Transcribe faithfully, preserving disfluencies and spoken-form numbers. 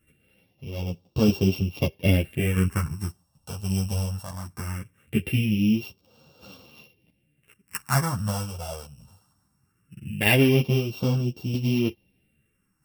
Yeah, the PlayStation sucked ass good in terms of the video games. I like that. The T Vs. I don't know that I would. Maybe with a Sony T V